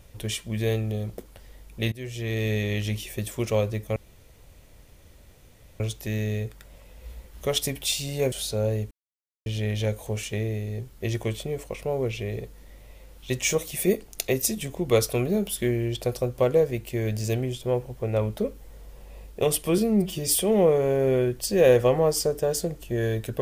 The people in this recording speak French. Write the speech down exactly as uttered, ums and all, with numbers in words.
Toshibuden, les deux, j'ai, j'ai kiffé de fou. Genre, quand j'étais, quand j'étais petit, tout ça, et j'ai, j'ai accroché et, et j'ai continué. Franchement, ouais, j'ai, j'ai toujours kiffé. Et tu sais, du coup, bah, ça tombe bien parce que j'étais en train de parler avec euh, des amis justement à propos de Naruto. Et on se posait une question, euh, tu sais, elle est vraiment assez intéressante que, que